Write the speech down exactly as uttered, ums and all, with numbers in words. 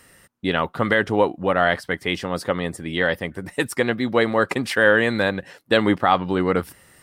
you know, compared to what, what our expectation was coming into the year, I think that it's going to be way more contrarian than than we probably would have